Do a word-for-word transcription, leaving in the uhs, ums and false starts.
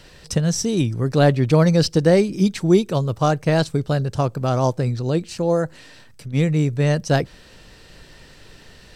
Tennessee. We're glad you're joining us today. Each week on the podcast, we plan to talk about all things Lakeshore, community events, activities.